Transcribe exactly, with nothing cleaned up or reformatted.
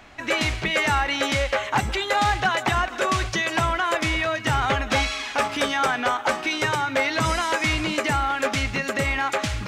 दी प्यारी है अखियां दा जादू चलाउणा भी ओ जानदी अखियां ना अखियां मिलाउणा भी नहीं जानदी दिल देना